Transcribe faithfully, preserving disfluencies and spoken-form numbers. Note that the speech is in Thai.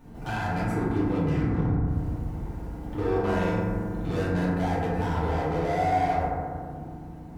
อ่านหนังสือพิมพ์คนอยู่รู้ไหมเรื่องนั้นกลายเป็นข่าวใหญ่ไปแล้ว